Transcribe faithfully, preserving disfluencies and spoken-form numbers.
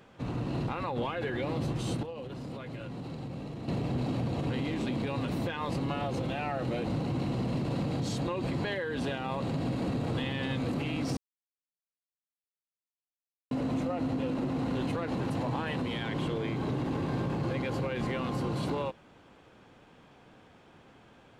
I don't know why they're going so slow. This is like a, they usually going a thousand miles an hour, but Smokey Bear is out, and he's the truck, the, the truck that's behind me actually. I think that's why he's going so slow.